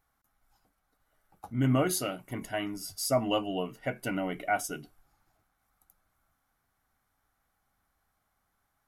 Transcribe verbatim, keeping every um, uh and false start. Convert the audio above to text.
Mimosa contains some level of heptanoic acid.